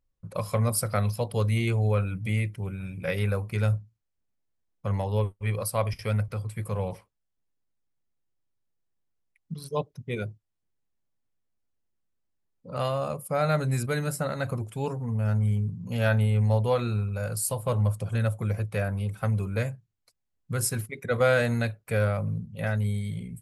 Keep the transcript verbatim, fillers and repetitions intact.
تأخر نفسك عن الخطوة دي هو البيت والعيلة وكده. فالموضوع بيبقى صعب شوية إنك تاخد فيه قرار. بالظبط كده. آه فأنا بالنسبة لي مثلا أنا كدكتور يعني يعني موضوع السفر مفتوح لنا في كل حتة يعني الحمد لله. بس الفكرة بقى إنك آم، يعني